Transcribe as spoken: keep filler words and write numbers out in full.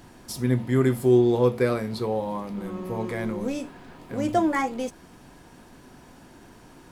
It's been a beautiful hotel and so on, and volcanoes. We we don't like this.